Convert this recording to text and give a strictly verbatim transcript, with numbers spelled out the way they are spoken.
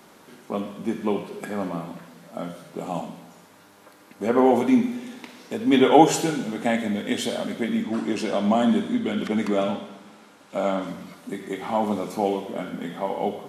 Want dit loopt helemaal uit de hand. We hebben bovendien het Midden-Oosten. We kijken naar Israël. Ik weet niet hoe Israël-minded u bent, dat ben ik wel. Um, ik, ik hou van dat volk en ik hou ook